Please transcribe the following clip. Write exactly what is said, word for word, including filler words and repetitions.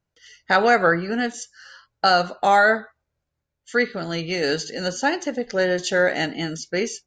However, units of are frequently used in the scientific literature and in space